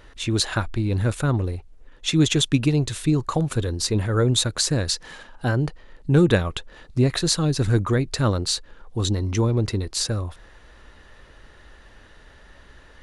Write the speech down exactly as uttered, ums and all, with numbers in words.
She was happy in her family. She was just beginning to feel confidence in her own success, and, no doubt, the exercise of her great talents was an enjoyment in itself.